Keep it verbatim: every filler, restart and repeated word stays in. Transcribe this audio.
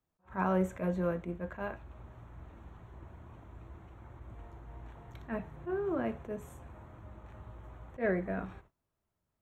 Probably schedule a diva cut. I feel like this, there we go.